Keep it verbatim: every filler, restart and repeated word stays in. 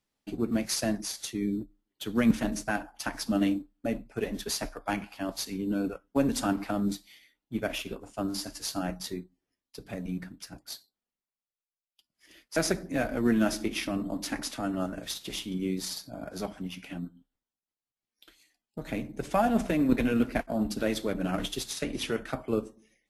it would make sense to to ring fence that tax money, maybe put it into a separate bank account so you know that when the time comes, you've actually got the funds set aside to, to pay the income tax. So that's a, a really nice feature on, on tax timeline that I suggest you use uh, as often as you can. Okay, the final thing we're going to look at on today's webinar is just to take you through a couple of